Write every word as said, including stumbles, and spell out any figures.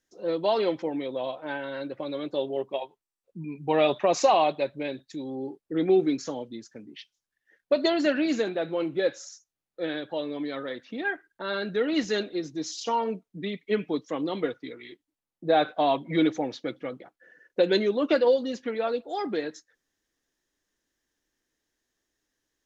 uh, volume formula and the fundamental work of Borel-Prasad that went to removing some of these conditions. But there is a reason that one gets a polynomial right here. And the reason is this strong, deep input from number theory that of uniform spectral gap. That when you look at all these periodic orbits,